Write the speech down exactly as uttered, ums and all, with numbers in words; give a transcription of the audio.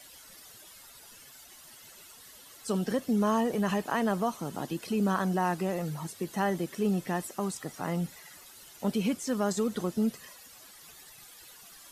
Zum dritten Mal innerhalb einer Woche war die Klimaanlage im Hospital de Clínicas ausgefallen und die Hitze war so drückend,